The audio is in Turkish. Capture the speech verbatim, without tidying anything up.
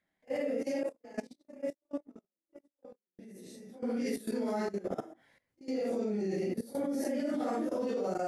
Evet, yani biz işte formülü üstünü muayene var. Diğer formülü dediğimiz sonra sen yarım harfi alıyorlar.